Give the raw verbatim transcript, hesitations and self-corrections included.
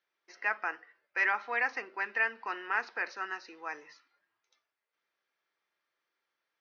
Escapan, pero afuera se encuentran con más personas iguales.